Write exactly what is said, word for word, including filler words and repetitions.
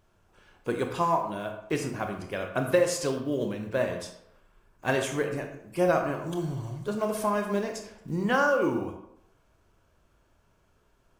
But your partner isn't having to get up, and they're still warm in bed. And it's written, get up, and oh, just another five minutes? No!